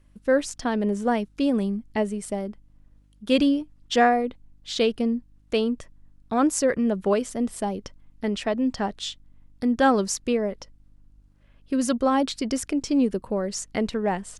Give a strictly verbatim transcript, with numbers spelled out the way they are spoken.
first time in his life feeling, as he said, giddy, jarred, shaken, faint, uncertain of voice and sight, and tread and touch, and dull of spirit. He was obliged to discontinue the course and to rest.